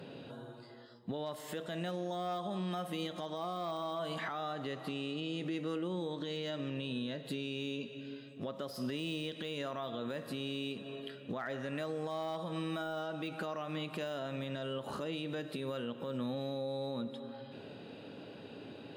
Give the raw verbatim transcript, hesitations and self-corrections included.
ووفقني اللهم في قضاء حاجتي ببلوغ أمنيتي وتصديق رغبتي وعذني اللهم بكرمك من الخيبة والقنوط